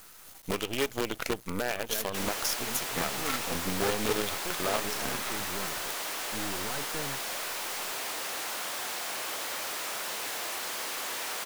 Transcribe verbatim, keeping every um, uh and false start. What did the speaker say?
Moderiert wurde Club Mad von Max Hitzigmann und Murmel Larsen.